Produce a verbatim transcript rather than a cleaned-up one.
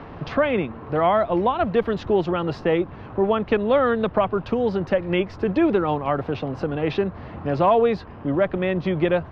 Training. There are a lot of different schools around the state where one can learn the proper tools and techniques to do their own artificial insemination. And as always, we recommend you get a